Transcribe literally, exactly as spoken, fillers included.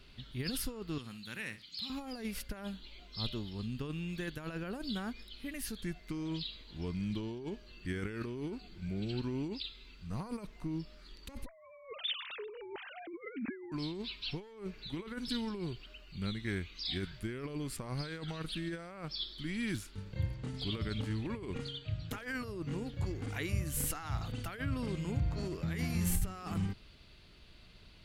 ಎಣಿಸೋದು ಅಂದರೆ ಬಹಳ ಇಷ್ಟ. ಅದು ಒಂದೊಂದೇ ದಳಗಳನ್ನು ಎಣಿಸುತ್ತಿತ್ತು. ಒಂದು, ಎರಡು, ಮೂರು, ನಾಲ್ಕು. ಓ ಗುಲಗಂಜಿ ಹುಳು, ನನಗೆ ಎದ್ದೇಳಲು ಸಹಾಯ ಮಾಡ್ತೀಯಾ ಪ್ಲೀಸ್? ಗುಲಗಂಜಿ ಹುಳು ತಳ್ಳು ನೂಕು ಐಸಾ, ತಳ್ಳು ನೂಕು ಐಸಾ.